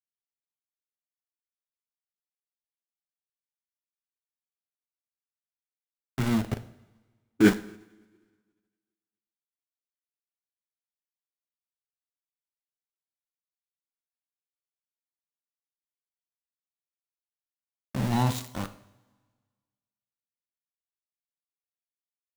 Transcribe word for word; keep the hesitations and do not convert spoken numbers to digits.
Uhum. Sim. Nossa.